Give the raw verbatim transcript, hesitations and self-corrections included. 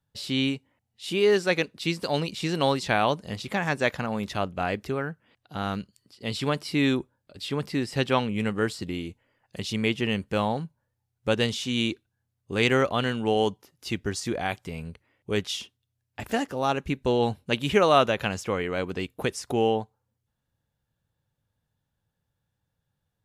She she is like a, she's the only she's an only child, and she kind of has that kind of only child vibe to her. Um, and she went to she went to Sejong University, and she majored in film, but then she later unenrolled to pursue acting, which I feel like a lot of people, like you hear a lot of that kind of story, right? Where they quit school.